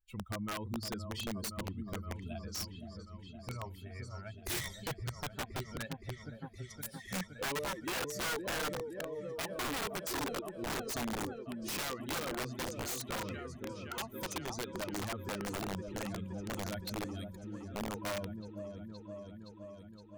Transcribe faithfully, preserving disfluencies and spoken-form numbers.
from Carmel, who says wishing you a speedy recovery. Alright, yeah, so um, I'm going over to, over to Sharon. Yeah, I was going to start. How fortunate is it that we have there in the playing? What is actually like, you know, um,